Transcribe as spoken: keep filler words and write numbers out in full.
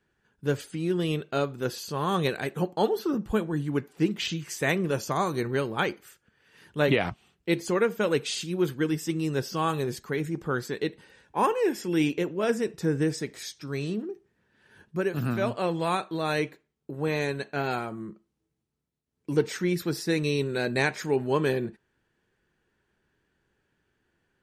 the feeling of the song. And I almost to the point where you would think she sang the song in real life. Like, yeah. It sort of felt like she was really singing the song and this crazy person. It honestly, it wasn't to this extreme, but it mm-hmm. felt a lot like when um, Latrice was singing uh, Natural Woman.